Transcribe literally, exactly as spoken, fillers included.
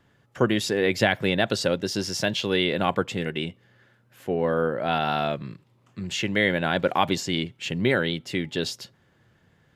produce exactly an episode. This is essentially an opportunity for um, Shinmiri and I, but obviously Shinmiri to just